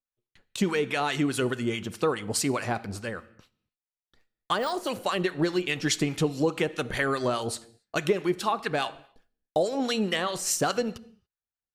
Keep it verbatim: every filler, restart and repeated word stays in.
to a guy who is over the age of thirty. We'll see what happens there. I also find it really interesting to look at the parallels. Again, we've talked about only now seven